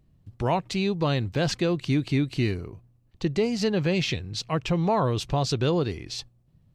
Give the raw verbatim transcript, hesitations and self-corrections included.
Brought to you by Invesco Q Q Q. Today's innovations are tomorrow's possibilities.